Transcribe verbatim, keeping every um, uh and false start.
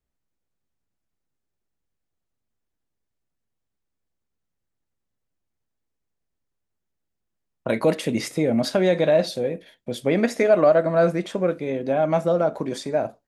Recorcholis, tío, no sabía que era eso, ¿eh? Pues voy a investigarlo ahora que me lo has dicho porque ya me has dado la curiosidad.